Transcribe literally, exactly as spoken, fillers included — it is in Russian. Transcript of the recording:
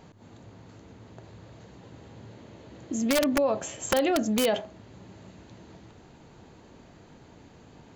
sberbox салют сбер